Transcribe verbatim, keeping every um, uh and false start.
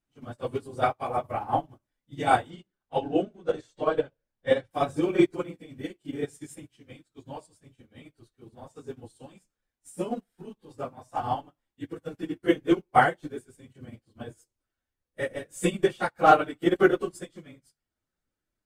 mas talvez usar a palavra alma, e aí, ao longo da história, é, fazer o leitor entender que esses sentimentos, que os nossos sentimentos, que as nossas emoções são frutos da nossa alma, e, portanto, ele perdeu parte desses sentimentos, mas é, é, sem deixar claro ali que ele perdeu todos os sentimentos.